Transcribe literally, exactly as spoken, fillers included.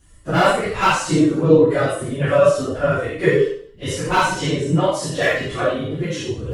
But as the capacity of the will regards the universal and perfect good, its capacity is not subjected to any individual good.